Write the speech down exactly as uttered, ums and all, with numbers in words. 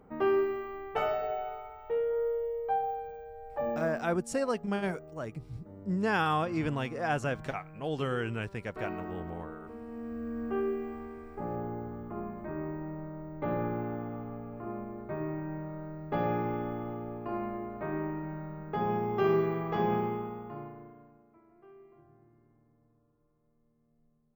I, I would say like my like now even like as I've gotten older and I think I've gotten a little more